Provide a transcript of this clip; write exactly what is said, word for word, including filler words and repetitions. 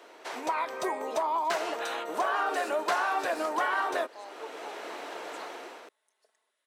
My groove on, round and around and around and